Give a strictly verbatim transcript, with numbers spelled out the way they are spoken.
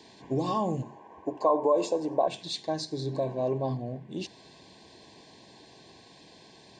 Uau! O cowboy está debaixo dos cascos do cavalo marrom e